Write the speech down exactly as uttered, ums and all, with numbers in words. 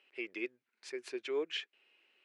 "He did," said Sir George.